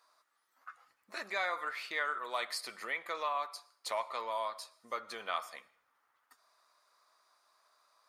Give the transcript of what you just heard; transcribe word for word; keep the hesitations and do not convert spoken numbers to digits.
That guy over here likes to drink a lot, talk a lot, but do nothing.